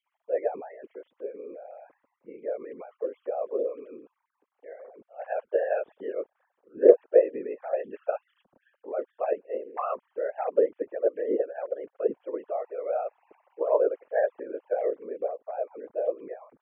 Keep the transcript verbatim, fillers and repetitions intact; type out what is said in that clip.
they got my interest, and uh, he got me my first job with him, and here I am. I have to ask you, this baby behind us looks like a monster. How big is it going to be, and how many plates are we talking about? Well, the capacity of this tower is going to be about five hundred thousand gallons.